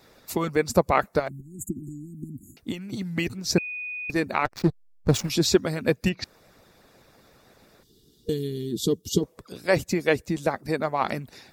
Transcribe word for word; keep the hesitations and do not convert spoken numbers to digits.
fået en venstreback, der er inde i midten af den akse, der synes jeg simpelthen, at Dix øh, så, så rigtig, rigtig langt hen ad vejen